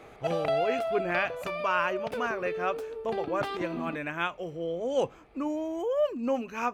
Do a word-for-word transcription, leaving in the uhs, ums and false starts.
โอ้ยคุณฮะสบายมากๆเลยครับต้องบอกว่าเตียงนอนเนี่ยนะฮะโอ้โหนุ่มนุ่มครับ